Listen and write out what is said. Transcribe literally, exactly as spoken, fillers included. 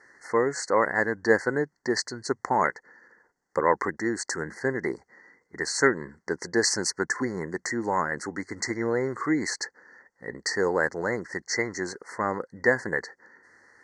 First are at a definite distance apart, but are produced to infinity. It is certain that the distance between the two lines will be continually increased, until at length it changes from definite